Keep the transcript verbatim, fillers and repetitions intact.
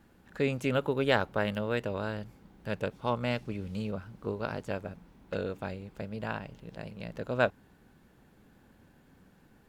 คือจริงๆแล้วกูก็อยากไปนะเว้ยแต่ว่าแต่แต่พ่อแม่กูอยู่นี่วะกูก็อาจจะแบบเออไปไปไม่ได้หรืออะไรเงี้ยแต่ก็แบบ